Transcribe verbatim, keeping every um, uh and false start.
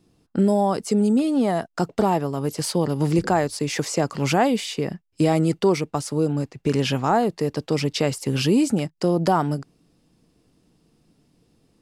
Но, тем не менее, как правило, в эти ссоры вовлекаются еще все окружающие, и они тоже по-своему это переживают, и это тоже часть их жизни, то да, мы